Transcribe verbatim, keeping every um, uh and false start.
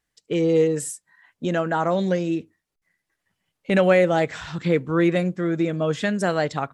is, you know, not only in a way like, okay, breathing through the emotions as I talk